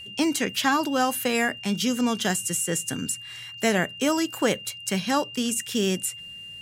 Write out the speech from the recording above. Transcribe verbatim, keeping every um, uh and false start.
enter child welfare and juvenile justice systems that are ill-equipped to help these kids